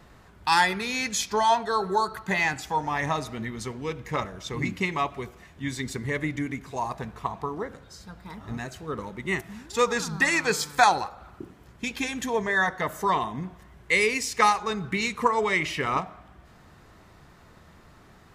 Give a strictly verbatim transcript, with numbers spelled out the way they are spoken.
I need stronger work pants for my husband. He was a woodcutter, so he came up with using some heavy-duty cloth and copper rivets. Okay. And that's where it all began. So this Davis fella, he came to America from A, Scotland, B, Croatia,